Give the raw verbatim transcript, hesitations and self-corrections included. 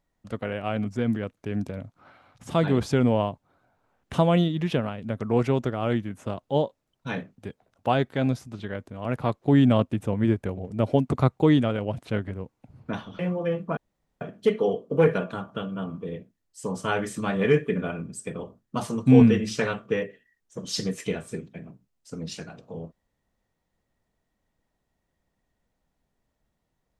とかでああいうの全部やってみたいな作業はい。してるのはたまにいるじゃない。なんか路上とか歩いててさ、おっはい。てバイク屋の人たちがやってるの、あれかっこいいなっていつも見てて思う。な、ほんとかっこいいなで終わっちゃうけど。あれもね、まあ、結構覚えたら簡単なんで、そのサービスマニュアルっていうのがあるんですけど、まあその工程にうん。従って、その締め付けがするみたいな、それに従ってこ